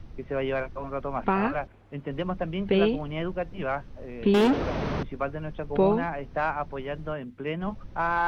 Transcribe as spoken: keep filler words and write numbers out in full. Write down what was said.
que se va a llevar a cabo un rato más. Pa, Ahora, entendemos también que P, la comunidad educativa, eh, P, la municipal de nuestra comuna, po, está apoyando en pleno a